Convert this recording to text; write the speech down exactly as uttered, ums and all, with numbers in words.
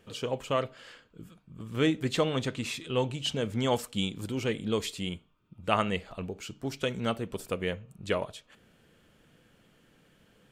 Czy obszar wy, wyciągnąć jakieś logiczne wnioski w dużej ilości danych albo przypuszczeń i na tej podstawie działać.